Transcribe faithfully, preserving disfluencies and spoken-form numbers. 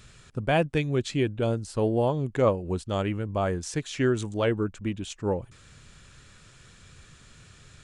The bad thing which he had done so long ago was not even by his six years of labor to be destroyed.